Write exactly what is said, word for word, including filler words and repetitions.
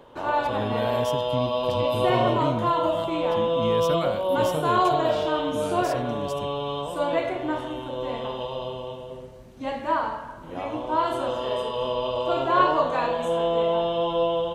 O sea, ella es el químico que se encuentra en la orina. Sí, y esa, la, esa de hecho la, la hacen este.